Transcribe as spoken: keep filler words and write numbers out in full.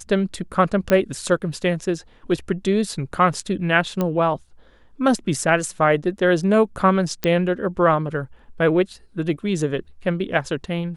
wisdom to contemplate the circumstances which produce and constitute national wealth, must be satisfied that there is no common standard or barometer by which the degrees of it can be ascertained.